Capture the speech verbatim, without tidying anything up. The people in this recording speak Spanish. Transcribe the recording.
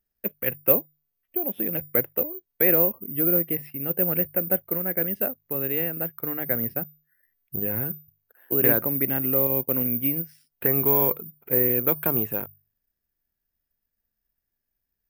experto. Yo no soy un experto, pero yo creo que si no te molesta andar con una camisa, podrías andar con una camisa. Ya. Podrías Mira, combinarlo con un jeans. tengo eh, dos camisas.